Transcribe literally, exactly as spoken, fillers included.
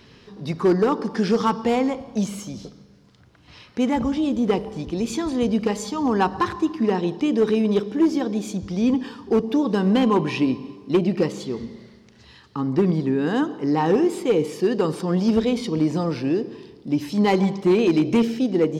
du colloque que je rappelle ici. Pédagogie et didactique. Les sciences de l'éducation ont la particularité de réunir plusieurs disciplines autour d'un même objet, l'éducation. En deux mille un, l'A E C S E, dans son livret sur les enjeux, les finalités et les défis de la